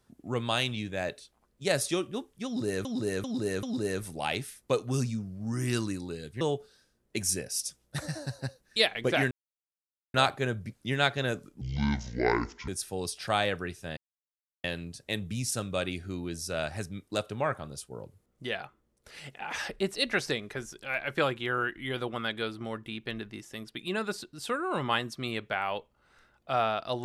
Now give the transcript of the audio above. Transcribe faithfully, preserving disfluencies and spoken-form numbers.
remind you that yes, you'll you'll you'll live, live, live, live life, but will you really live? You'll exist. Yeah, exactly. But you're not gonna be, you're not gonna live life to its fullest. Try everything, and and be somebody who is uh, has left a mark on this world. Yeah, uh, it's interesting because I feel like you're you're the one that goes more deep into these things. But you know, this sort of reminds me about uh, a